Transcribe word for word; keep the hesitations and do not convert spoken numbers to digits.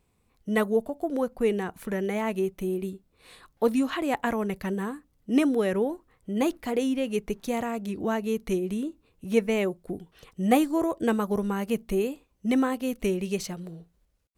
na guoko kumwe kwina fulana ya gitiri. Uthiu haria aronekana ni mweru na ikarĩire gĩtĩ kĩa rangi wa gĩtĩri gĩtheuku, na igũrũ na magũrũ ma gĩtĩ nĩ ma gĩtĩri gĩcamu.